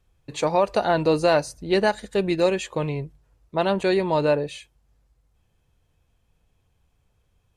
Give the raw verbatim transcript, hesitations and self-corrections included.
چهار تا اندازه است، یه دقیقه بیدارش کنین، منم جای مادرش